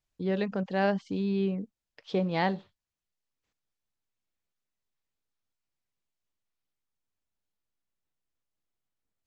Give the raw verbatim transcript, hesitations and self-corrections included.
Y yo lo encontraba así genial.